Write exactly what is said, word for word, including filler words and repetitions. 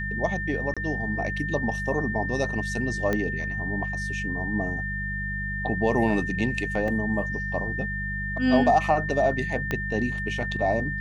الواحد بيبقى برضه، هم اكيد لما اختاروا الموضوع ده كانوا في سن صغير، يعني هم ما حسوش ان هم كبار وناضجين كفايه ان هم ياخدوا القرار ده. او امم. بقى حد بقى بيحب التاريخ بشكل عام